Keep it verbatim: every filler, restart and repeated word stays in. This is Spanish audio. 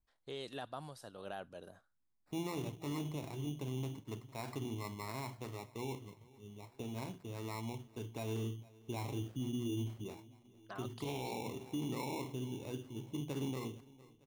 Eh, las vamos a lograr, ¿verdad? Sí, no, exactamente, algo también que platicaba con mi mamá hace rato, no, en la cena, que hablábamos acerca de la resiliencia. Ah, Es ok. como, sí, no, es, es- es un término